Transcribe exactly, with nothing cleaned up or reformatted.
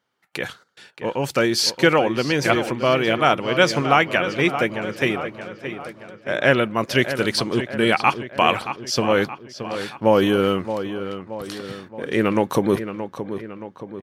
Och ofta i scroll, det minns vi från början där. Det var ju det som laggade lite en gång i tiden. Eller man tryckte liksom upp nya appar. Som var ju, var ju, var ju innan de kom upp.